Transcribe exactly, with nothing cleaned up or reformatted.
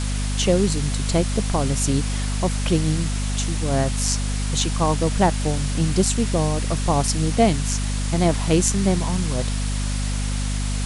chosen to take the policy of clinging towards the Chicago platform in disregard of passing events, and have hastened them onward.